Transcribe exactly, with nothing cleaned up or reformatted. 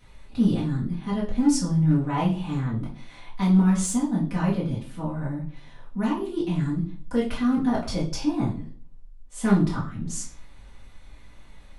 Lady Anne had a pencil in her right hand, and Marcella guided it for her. Raggedy Ann could count up to ten, sometimes.